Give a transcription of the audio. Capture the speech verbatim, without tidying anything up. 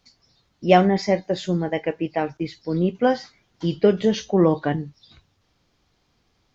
Hi ha una certa suma de capitals disponibles i tots es col·loquen.